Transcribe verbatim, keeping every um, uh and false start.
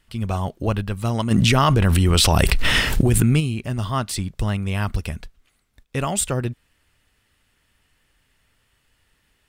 about what a development job interview is like, with me in the hot seat playing the applicant. It all started